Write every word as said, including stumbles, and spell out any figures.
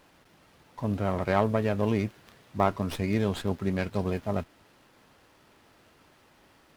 Contra el Real Valladolid va aconseguir el seu primer doblet a la